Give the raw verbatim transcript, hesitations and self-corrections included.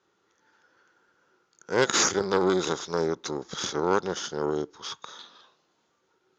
экстренный вызов на ютуб сегодняшний выпуск.